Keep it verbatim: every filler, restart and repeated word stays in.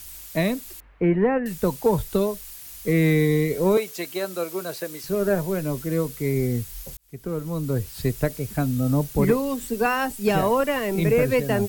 ¿eh? El alto costo. Eh, hoy chequeando algunas emisoras, bueno, creo que, que todo el mundo se está quejando, ¿no? Por luz, gas y o sea, ahora en breve también